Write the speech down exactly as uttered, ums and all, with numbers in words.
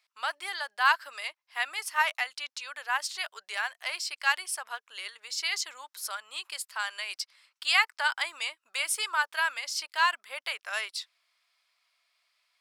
मध्य लद्दाख में हेमिस हाई एल्टीट्यूड राष्ट्रीय उद्यान एहि शिकारी सभक लेल विशेष रूपसँ नीक स्थान अछि, किएक तऽ एहिमे बेसी मात्रामे शिकार भेटैत अछि।